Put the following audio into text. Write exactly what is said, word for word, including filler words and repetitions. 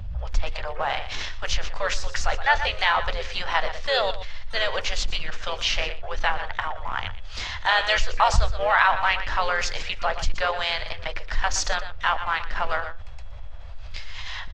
we'll take it away, which of course looks like nothing now, but if you had it filled, then it would just be your filled shape without an outline. Uh, there's also more outline colors if you'd like to go in and make a custom outline color.